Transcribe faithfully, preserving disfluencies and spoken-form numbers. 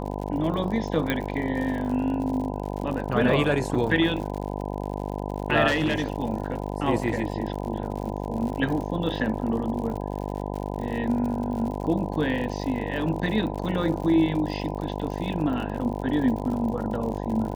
Non l'ho visto perché mh, vabbè, no, era Hilary Swank. Periodo... Ah, era Hilary Swank. Sì, ah, sì, okay, sì, sì, scusa, confondo. Le confondo sempre loro due. Ehm, comunque sì, è un periodo, quello in cui uscì questo film era un periodo in cui non guardavo film